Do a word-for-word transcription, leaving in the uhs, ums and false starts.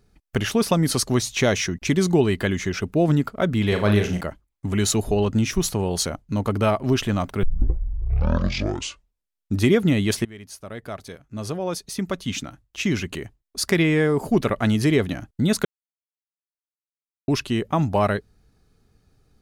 Пришлось ломиться сквозь чащу, через голый и колючий шиповник, обилие валежника. В лесу холод не чувствовался, но когда вышли на открытый... Деревня, если верить старой карте, называлась симпатично — Чижики. Скорее, хутор, а не деревня. Несколько... пушки, амбары...